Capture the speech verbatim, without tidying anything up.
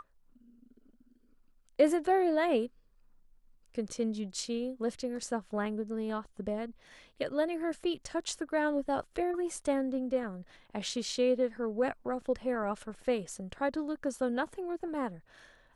"Is it very late?" continued she, lifting herself languidly off the bed, yet letting her feet touch the ground without fairly standing down, as she shaded her wet ruffled hair off her face and tried to look as though nothing were the matter.